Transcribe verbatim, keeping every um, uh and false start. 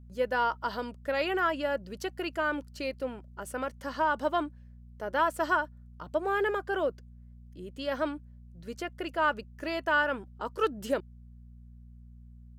यदा अहं क्रयणाय द्विचक्रिकां चेतुम् असमर्थः अभवं तदा सः अपमानम् अकरोत् इति अहं द्विचक्रिकाविक्रेतारम् अक्रुध्यम्।